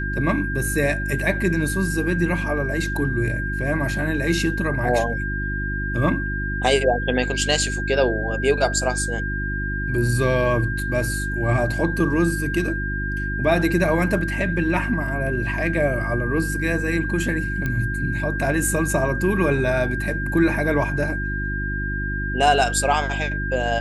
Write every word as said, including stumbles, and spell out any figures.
تمام، بس اتاكد ان صوص الزبادي راح على العيش كله يعني، فاهم؟ عشان العيش يطرى معاك اه. شويه. تمام. ايوه عشان ما يكونش ناشف وكده وبيوجع بصراحه السنان. بالظبط. بس وهتحط الرز كده، وبعد كده، او انت بتحب اللحمه على الحاجه على الرز كده زي الكشري لما نحط عليه الصلصه على طول، ولا بتحب كل حاجه لوحدها؟ لا لا بصراحه بحب